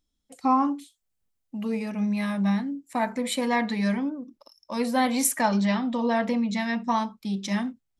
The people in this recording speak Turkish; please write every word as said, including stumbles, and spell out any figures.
Pound duyuyorum ya ben. Farklı bir şeyler duyuyorum. O yüzden risk alacağım. Dolar demeyeceğim ve pound diyeceğim.